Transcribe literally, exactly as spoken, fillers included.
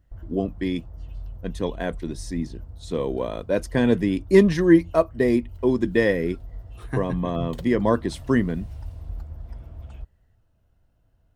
won't be until after the season. So uh, that's kind of the injury update of the day from uh, via Marcus Freeman.